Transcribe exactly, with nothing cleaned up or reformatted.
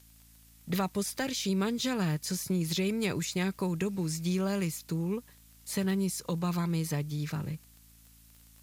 Dva postarší manželé, co s ní zřejmě už nějakou dobu sdíleli stůl, se na ní s obavami zadívali.